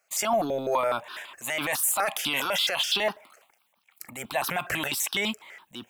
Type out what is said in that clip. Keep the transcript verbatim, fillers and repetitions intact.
aux euh, investisseurs qui recherchaient des placements plus risqués, des